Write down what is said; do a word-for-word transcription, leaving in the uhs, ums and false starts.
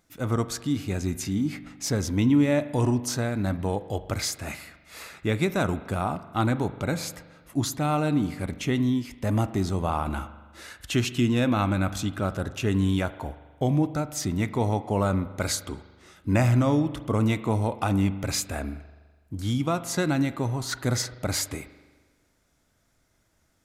V evropských jazycích se zmiňuje o ruce nebo o prstech. Jak je ta ruka anebo prst v ustálených rčeních tematizována? V češtině máme například rčení jako omotat si někoho kolem prstu, nehnout pro někoho ani prstem, dívat se na někoho skrz prsty.